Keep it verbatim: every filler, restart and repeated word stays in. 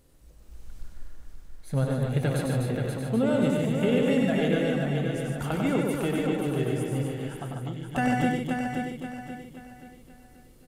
すみません、下手くそな下手くそ。このようにですね、平面な枝でなですね、影をつけることでですね、あの立体的